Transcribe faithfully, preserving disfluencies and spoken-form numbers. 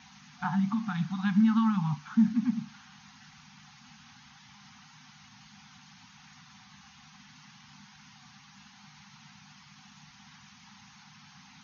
Ah les copains, il faudrait venir dans l'Europe.